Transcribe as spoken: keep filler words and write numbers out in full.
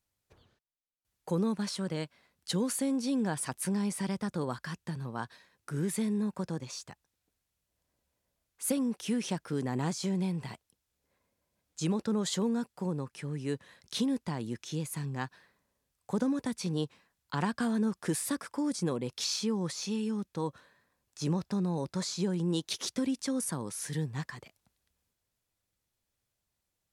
この場所で朝鮮人が殺害されたと分かったのは偶然のことでした。せんきゅうひゃくななじゅうねんだい、地元の小学校の教諭絹田幸恵さんが子どもたちに荒川の掘削工事の歴史を教えようと地元のお年寄りに聞き取り調査をする中で、